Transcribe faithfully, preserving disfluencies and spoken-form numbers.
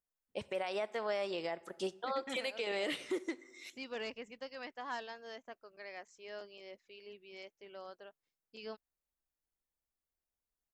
Espera, ya te voy a llegar porque todo tiene que ver. Ok. Sí, pero es que siento que me estás hablando de esta congregación y de Philip y de esto y lo otro. Y como,